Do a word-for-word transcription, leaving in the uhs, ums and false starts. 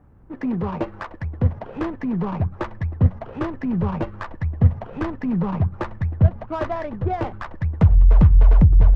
This can't be right. This can't be right. This can't be right. This can't be right. Let's try that again.